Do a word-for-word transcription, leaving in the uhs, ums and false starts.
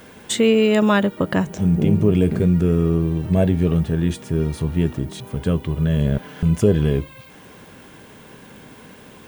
Și e mare păcat. În timpurile când mari violonceliști sovietici făceau turnee în țările